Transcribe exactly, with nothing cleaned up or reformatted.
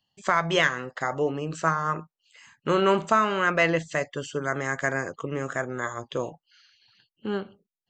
fa bianca, boh, mi fa, non, non fa un bel effetto sulla mia car- col mio carnato. Mm.